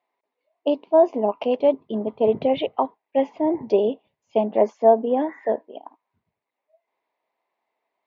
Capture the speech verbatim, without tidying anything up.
It was located in the territory of present-day Central Serbia, Serbia.